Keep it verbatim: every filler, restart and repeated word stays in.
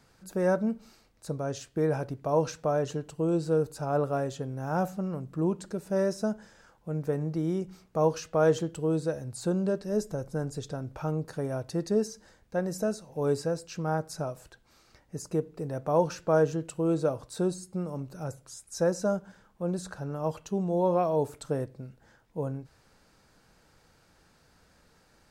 werden. Zum Beispiel hat die Bauchspeicheldrüse zahlreiche Nerven und Blutgefäße. Und wenn die Bauchspeicheldrüse entzündet ist, das nennt sich dann Pankreatitis, dann ist das äußerst schmerzhaft. Es gibt in der Bauchspeicheldrüse auch Zysten und Abszesse und es kann auch Tumore auftreten. Und